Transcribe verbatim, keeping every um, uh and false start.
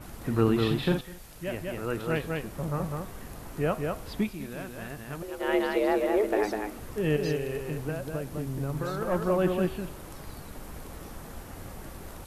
The relationship? Yeah, yeah, yeah, relationship. Right, right. Uh-huh, uh-huh. Yep, yep. Speaking of that, man, how many times do you have in your back? Is, is that like the number of relationships?